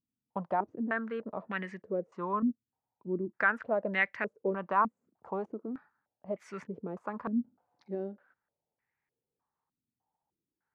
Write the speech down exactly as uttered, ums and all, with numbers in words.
Und gab es in deinem Leben auch mal eine Situation, wo du ganz klar gemerkt hast, ohne das Größere hättest du es nicht meistern können? Ja.